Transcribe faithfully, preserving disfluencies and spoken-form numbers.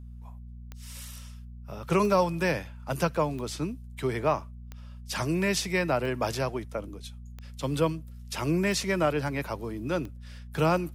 그런 가운데 안타까운 것은 교회가 장례식의 날을 맞이하고 있다는 거죠. 점점 장례식의 날을 향해 가고 있는 그러한